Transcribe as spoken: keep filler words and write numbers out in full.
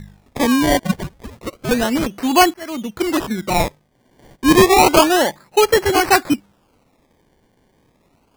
뱀의 영향이 두 번째로 높은 곳입니다. 이 부분의 경우 호수 증원사 기